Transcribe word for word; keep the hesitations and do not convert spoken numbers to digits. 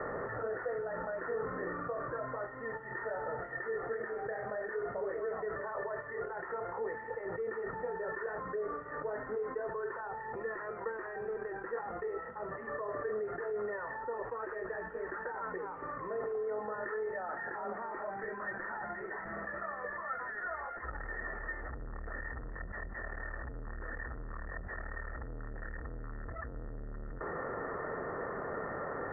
Gonna say like my deuces, fucked up, I'll shoot you something. Just bring me back my loot quick. Break this hot, watch it lock up quick. And then into the block, bitch. Watch me double up. Now I'm running in the job, bitch. I'm deep off in the game now. So far that I can't stop it. Money on my radar. I'm hot up in my cockpit.